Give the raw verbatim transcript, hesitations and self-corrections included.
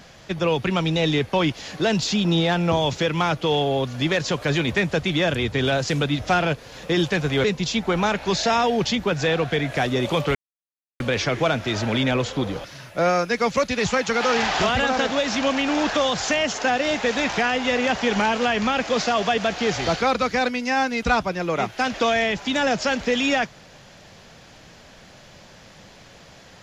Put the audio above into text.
Prima Minelli e poi Lancini hanno fermato diverse occasioni, tentativi a rete, sembra di far il tentativo. venticinque Marco Sau, cinque a zero per il Cagliari contro il Brescia al quarantesimo, linea allo studio. Uh, nei confronti dei suoi giocatori. quarantaduesimo minuto, sesta rete del Cagliari, a firmarla è Marco Sau. Vai Barchesi. D'accordo Carmignani, Trapani allora. Intanto è finale a Santelia.